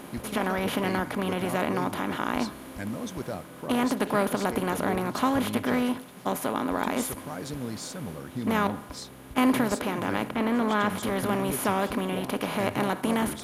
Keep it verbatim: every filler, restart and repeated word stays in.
generation in our communities at an all-time high. And those without Christ, and the growth of Latinas earning a college degree, also on the rise. Surprisingly similar human now, enter the pandemic, and in the last years when we saw the community take a hit and Latinas